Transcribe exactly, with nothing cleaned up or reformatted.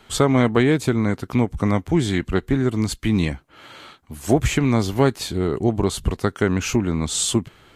Самое обаятельное — это кнопка на пузе и пропеллер на спине. В общем, назвать образ Спартака Мишулина с супер